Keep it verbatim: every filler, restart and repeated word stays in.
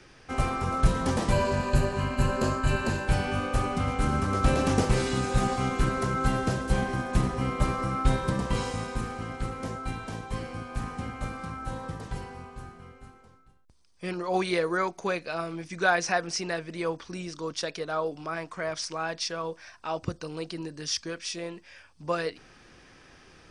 And oh yeah, real quick, um, if you guys haven't seen that video, please go check it out. Minecraft slideshow. I'll put the link in the description. But